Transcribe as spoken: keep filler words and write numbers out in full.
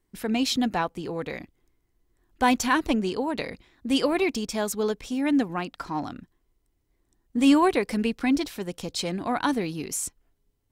Information about the order. By tapping the order, the order details will appear in the right column. The order can be printed for the kitchen or other use.